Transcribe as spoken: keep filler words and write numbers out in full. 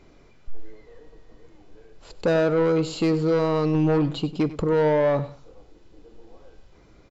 второй сезон мультики про